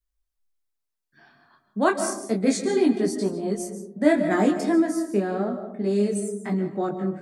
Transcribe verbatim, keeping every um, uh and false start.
What's additionally interesting is the right hemisphere plays an important